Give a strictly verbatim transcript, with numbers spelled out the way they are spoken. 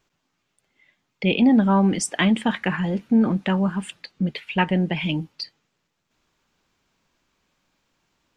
Der Innenraum ist einfach gehalten und dauerhaft mit Flaggen behängt.